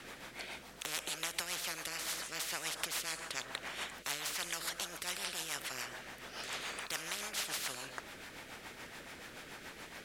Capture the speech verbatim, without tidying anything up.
Erinnert euch an das, was er euch gesagt hat, als er noch in Galiläa war. Der Menschensohn